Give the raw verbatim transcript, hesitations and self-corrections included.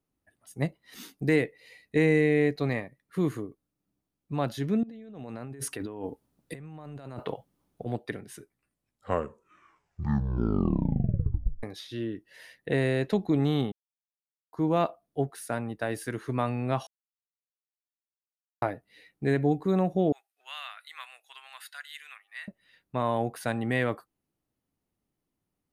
なりますね。で、えっとね、夫婦、まあ、自分で言うのもなんですけど、円満だなと思ってるんです。はい。し、えー、特に僕は奥さんに対する不満が、はい。で、僕の方は今もう子供がふたりいるのにね、まあ、奥さんに迷惑